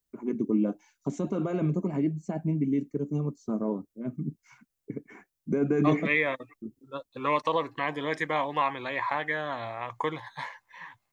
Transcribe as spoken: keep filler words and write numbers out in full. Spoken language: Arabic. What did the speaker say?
الحاجات دي كلها. خاصة بقى لما تاكل الحاجات دي الساعة اتنين بالليل كده فيها متسرات، فاهم؟ ده ده اه دي اللي حاجة. هي اللي هو طلبت معايا دلوقتي بقى اقوم اعمل اي حاجة اكلها.